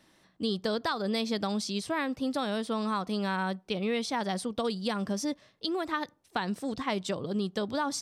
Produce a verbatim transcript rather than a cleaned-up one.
你得到的那些东西，虽然听众也会说很好听啊，点阅下载数都一样，可是因为它反复太久了，你得不到